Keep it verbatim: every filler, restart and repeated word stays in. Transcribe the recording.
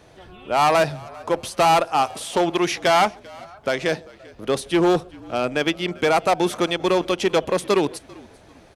Dále Kopstar a Soudružka, takže v dostihu nevidím Pirata Bus, koně budou točit do prostoru.